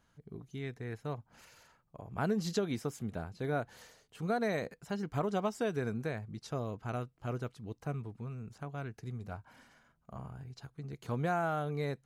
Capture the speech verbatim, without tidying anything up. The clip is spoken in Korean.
여기에 대해서 어, 많은 지적이 있었습니다. 제가 중간에 사실 바로 잡았어야 되는데 미처 바로, 바로 잡지 못한 부분 사과를 드립니다. 어, 자꾸 이제 겸양에